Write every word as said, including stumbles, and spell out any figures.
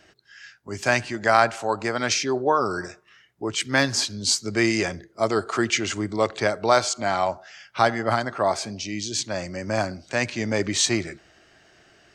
We thank you, God, for giving us your word, which mentions the bee and other creatures we've looked at. Bless now. Hide me behind the cross in Jesus' name. Amen. Thank you. You may be seated.